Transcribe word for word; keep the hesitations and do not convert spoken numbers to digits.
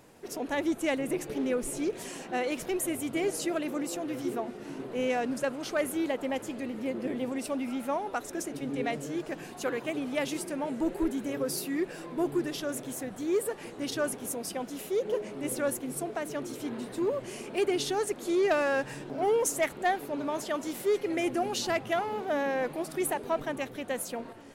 Ils sont invités à les exprimer aussi, euh, expriment ces idées sur l'évolution du vivant. Et euh, nous avons choisi la thématique de, de l'évolution du vivant parce que c'est une thématique sur laquelle il y a justement beaucoup d'idées reçues, beaucoup de choses qui se disent, des choses qui sont scientifiques, des choses qui ne sont pas scientifiques du tout, et des choses qui euh, ont certains fondements scientifiques, mais dont chacun euh, construit sa propre interprétation.